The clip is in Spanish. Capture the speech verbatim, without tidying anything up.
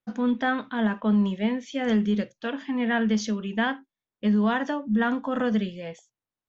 apuntan a la connivencia del director general de Seguridad, Eduardo Blanco Rodríguez.